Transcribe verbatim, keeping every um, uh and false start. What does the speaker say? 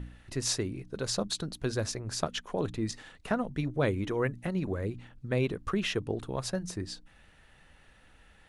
to see that a substance possessing such qualities cannot be weighed or in any way made appreciable to our senses.